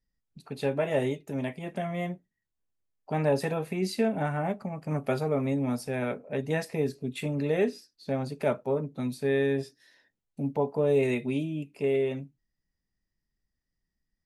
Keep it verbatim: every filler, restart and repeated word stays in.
Escuchas variadito. Mira que yo también, cuando voy a hacer oficio, ajá, como que me pasa lo mismo. O sea, hay días que escucho inglés, o sea, música pop, entonces un poco de The Weeknd.